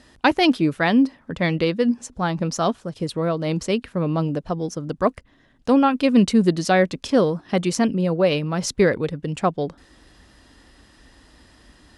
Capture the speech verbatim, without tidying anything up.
"I thank you, friend," returned David, supplying himself, like his royal namesake, from among the pebbles of the brook. "Though not given to the desire to kill, had you sent me away, my spirit would have been troubled."